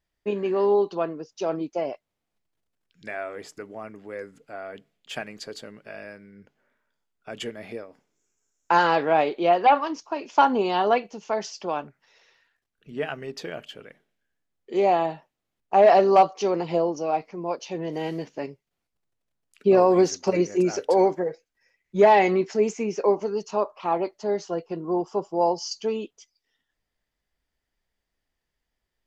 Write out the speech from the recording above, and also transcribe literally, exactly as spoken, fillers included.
mean the old one with Johnny Depp? No, it's the one with uh, Channing Tatum and uh, Jonah Hill. Ah, right. Yeah, that one's quite funny. I like the first one. Yeah, me too, actually. Yeah. I, I love Jonah Hill, though. I can watch him in anything. He oh, always plays these actor. over... Yeah, and he plays these over-the-top characters, like in Wolf of Wall Street.